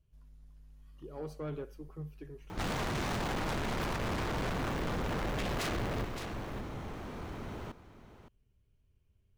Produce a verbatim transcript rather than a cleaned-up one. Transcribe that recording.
Die Auswahl der zukünftigen Strukturen